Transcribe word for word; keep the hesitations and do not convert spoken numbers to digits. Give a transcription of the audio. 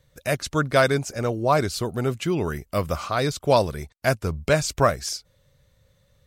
expert guidance, and a wide assortment of jewelry of the highest quality at the best price.